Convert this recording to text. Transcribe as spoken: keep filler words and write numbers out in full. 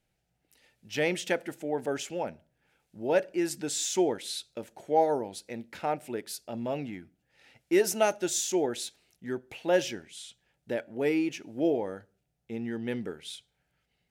James chapter four, verse one. What is the source of quarrels and conflicts among you? Is not the source your pleasures that wage war in your members?